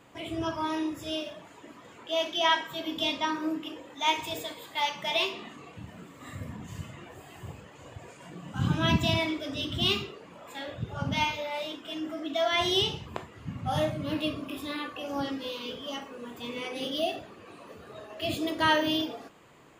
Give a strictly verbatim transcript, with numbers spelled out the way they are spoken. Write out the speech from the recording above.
कृष्ण भगवान से कह के आपसे भी कहता हूँ कि लाइक से सब्सक्राइब करें और हमारे चैनल को देखें सब और बेल आइकन को भी दबाइए और नोटिफिकेशन आपके मोबाइल में आएगी, आप हमारा चैनल देखिए। कृष्ण का भी